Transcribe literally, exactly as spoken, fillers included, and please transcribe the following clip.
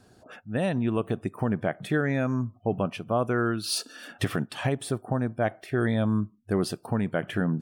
Then you look at the Cornybacterium, a whole bunch of others, different types of Cornybacterium. There was a Cornybacterium